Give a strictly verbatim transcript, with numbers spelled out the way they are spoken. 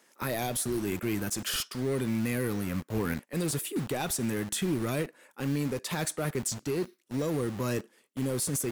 I absolutely agree. That's extraordinarily important. And there's a few gaps in there too, right? I mean, the tax brackets did lower, but, you know, since they